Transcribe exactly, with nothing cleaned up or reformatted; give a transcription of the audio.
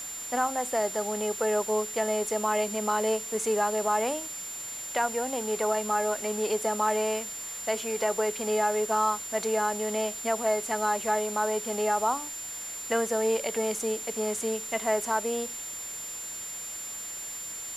၂၀၂၃ခုနှစ်ပွဲတော်ကိုပြန်လည်ကျင်းပတဲ့နှစ်မှာလည်းသူစီကားခဲ့ပါတယ်။တောင်ပြောနယ်မြေတဝိုက်မှာတော့နေမြေအေးချမ်းပါတယ်။လက်ရှိတိုက်ပွဲဖြစ်နေတာတွေကမတရားမျိုးနဲ့မြောက်ဘက်ခြမ်းကရွာတွေမှာပဲဖြစ်နေတာပါ။လုံခြုံရေးအတွင်းစီအပြင်စီနှစ်ထပ်ချပြီး